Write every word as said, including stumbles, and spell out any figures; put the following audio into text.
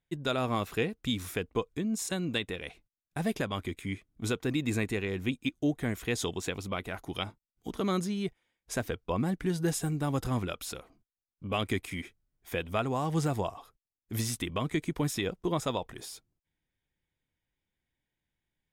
de dollars en frais, puis vous ne faites pas une scène d'intérêt. Avec la Banque Q, vous obtenez des intérêts élevés et aucun frais sur vos services bancaires courants. Autrement dit, ça fait pas mal plus de scènes dans votre enveloppe, ça. Banque Q, faites valoir vos avoirs. Visitez banque q point c a pour en savoir plus.